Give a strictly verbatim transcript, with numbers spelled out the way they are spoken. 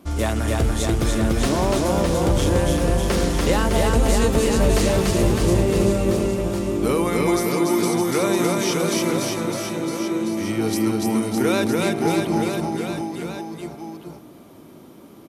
Я найду себе много лучше. Я найду себе совсем другую. Давай мы с тобой сыграем сейчас. Я с тобой играть не буду.